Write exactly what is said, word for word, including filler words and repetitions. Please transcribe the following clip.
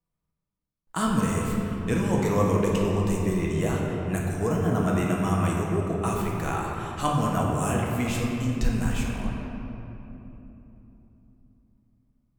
AMREF nĩ rũhonge rwathondekirwo gũteithĩrĩria na kũhũrana na mathĩna ma maitho gũkũ Afrika hamwe na World Vision International.